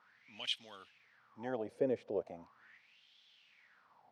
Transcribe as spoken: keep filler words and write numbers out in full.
much more nearly finished looking.